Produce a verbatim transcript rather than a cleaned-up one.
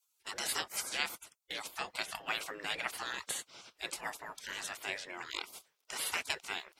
It just helps shift your focus away from negative thoughts and towards more positive things in your life. The second thing